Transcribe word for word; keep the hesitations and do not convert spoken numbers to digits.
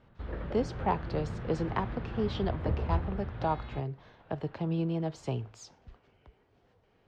This practice is an application of the Catholic doctrine of the Communion of Saints.